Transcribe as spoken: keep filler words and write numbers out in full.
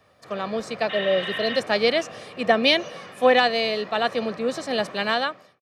Con la música, con los diferentes talleres y también fuera del Palacio Multiusos, en la explanada.